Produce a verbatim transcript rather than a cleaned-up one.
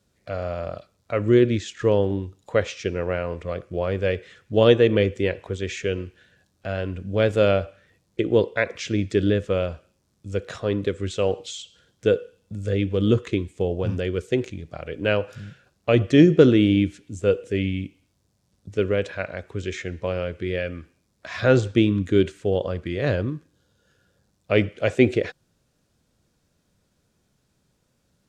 uh, a really strong question around like why they why they made the acquisition and whether it will actually deliver the kind of results that they were looking for when mm. they were thinking about it. Now, mm. I do believe that the the Red Hat acquisition by I B M has been good for I B M. I, I think it